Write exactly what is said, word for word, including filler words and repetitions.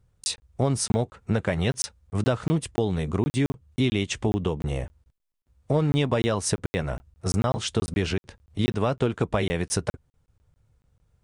Он смог, наконец, вдохнуть полной грудью и лечь поудобнее. Он не боялся плена, знал, что сбежит, едва только появится так.